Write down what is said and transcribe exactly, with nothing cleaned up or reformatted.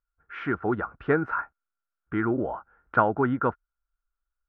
是否养偏财。比如我找过一个